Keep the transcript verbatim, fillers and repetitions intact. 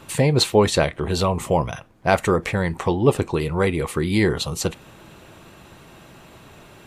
famous voice actor his own format, after appearing prolifically in radio for years on such